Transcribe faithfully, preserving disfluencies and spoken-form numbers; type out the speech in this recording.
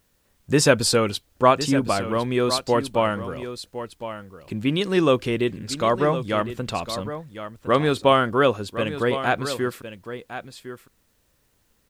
This episode is brought this to you by Romeo Sports Bar and Grill. Sports Bar and Grill. Conveniently located in Scarborough, located Yarmouth, and Topsom, Scarborough, Yarmouth, and Romeo's Bar and Grill has been Romeo's a great atmosphere for... Been a great atmosphere for